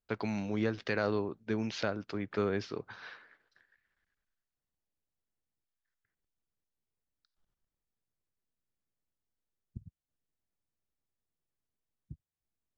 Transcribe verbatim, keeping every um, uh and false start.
Está como muy alterado de un salto y todo eso.